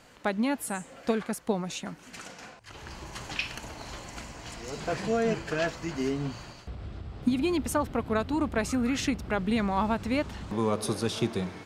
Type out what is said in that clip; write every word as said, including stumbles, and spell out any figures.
Подняться только с помощью. Вот такое каждый день. Евгений писал в прокуратуру, просил решить проблему, а в ответ... Был от соцзащиты